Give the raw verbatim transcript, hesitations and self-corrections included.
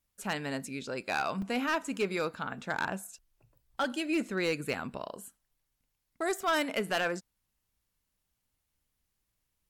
ten minutes usually go. They have to give you a contrast. I'll give you three examples. First one is that I was